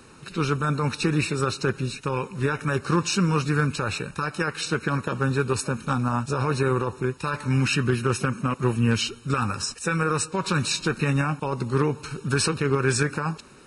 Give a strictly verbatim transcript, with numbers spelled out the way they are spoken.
którzy będą chcieli się zaszczepić, to w jak najkrótszym możliwym czasie. Tak jak szczepionka będzie dostępna na zachodzie Europy, tak musi być dostępna również dla nas. Chcemy rozpocząć szczepienia od grup wysokiego ryzyka.